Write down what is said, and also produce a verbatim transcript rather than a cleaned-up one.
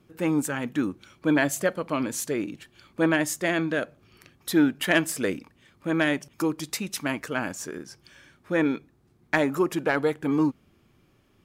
things I do, when I step up on a stage, when I stand up to translate, when I go to teach my classes, when I go to direct a movie.